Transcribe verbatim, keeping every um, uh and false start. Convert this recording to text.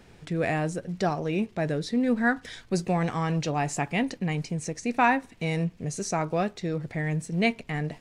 to as Dolly by those who knew her, was born on July second, nineteen sixty-five in Mississauga to her parents Nick and